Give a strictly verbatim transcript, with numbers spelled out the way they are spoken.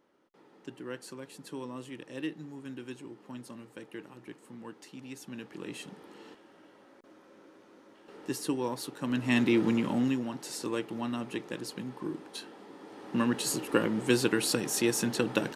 The Direct Selection tool allows you to edit and move individual points on a vectored object for more tedious manipulation. This tool will also come in handy when you only want to select one object that has been grouped. Remember to subscribe and visit our site, c s intel dot com.